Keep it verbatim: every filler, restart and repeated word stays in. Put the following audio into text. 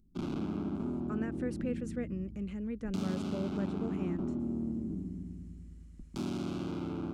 On that first page was written, in Henry Dunbar's bold, legible hand,